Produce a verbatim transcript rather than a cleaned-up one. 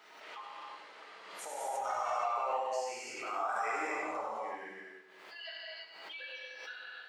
放下各自馬起運動員